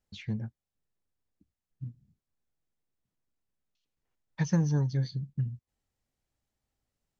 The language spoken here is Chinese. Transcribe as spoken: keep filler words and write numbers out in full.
去的。嗯，他甚至就是，嗯。